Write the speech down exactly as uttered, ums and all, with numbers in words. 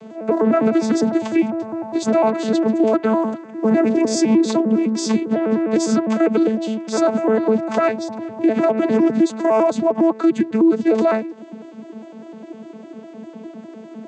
The romanticism of defeat is not just before dawn, when everything seems so bleak. See, this is a privilege, suffering with Christ, yet helping him with his cross. What more could you do with your life?